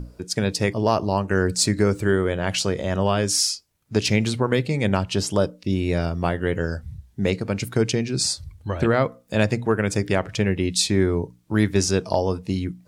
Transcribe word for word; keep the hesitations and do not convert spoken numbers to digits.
It's going to take a lot longer to go through and actually analyze the changes we're making and not just let the uh, migrator make a bunch of code changes right. throughout. And I think we're going to take the opportunity to revisit all of the